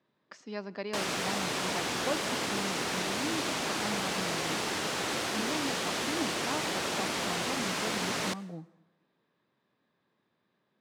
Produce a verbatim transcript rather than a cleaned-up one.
Кс я загорелась желанием помогать больше, но изменения пока невозможны. У меня нет машины, и страх остаться самым тоже не смогу.